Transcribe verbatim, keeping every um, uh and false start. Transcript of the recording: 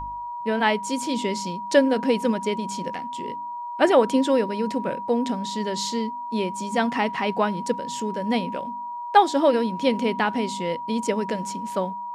原来机器学习真的可以这么接地气的感觉。而且我听说有个 YouTuber 工程师的诗也即将开拍关于这本书的内容，到时候有影片可以搭配学，理解会更轻松。